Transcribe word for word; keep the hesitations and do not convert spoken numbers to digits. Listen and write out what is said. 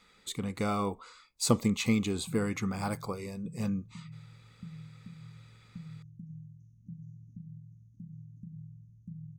is going to go, something changes very dramatically. And, and